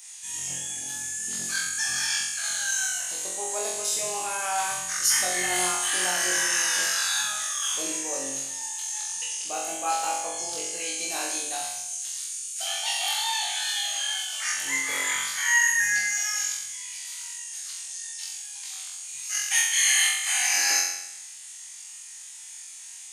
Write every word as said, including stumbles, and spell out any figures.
Ito po pala po yung mga style na pinagod ni Bonbon. Batang-bata pa po ito ay tinali na. Ito.